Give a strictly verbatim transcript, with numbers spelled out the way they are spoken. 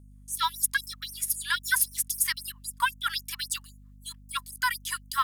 ସମସ୍ତଙ୍କ ପାଇଁ ସୁଲଭ ସୁବିଧା ଏବଂ ବିକଳ୍ପ ନଥିବେ ଯୋଗୁଁ ମୁଁ ପ୍ରକୃତରେ କ୍ଷୁବ୍ଧ।